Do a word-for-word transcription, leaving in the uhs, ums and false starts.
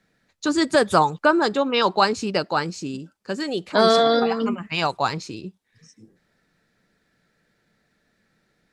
就是这种根本就没有关系的关系，可是你看起来他们很有关系。